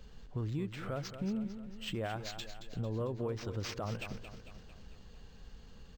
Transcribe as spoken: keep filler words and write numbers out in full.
"Will you trust me?" she asked in a low voice of astonishment.